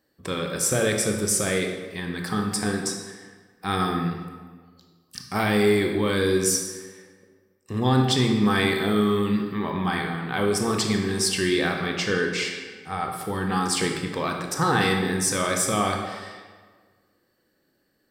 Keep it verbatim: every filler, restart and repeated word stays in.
the aesthetics of the site and the content. Um, I was launching my own, well, my own, I was launching a ministry at my church uh, for non-straight people at the time. And so I saw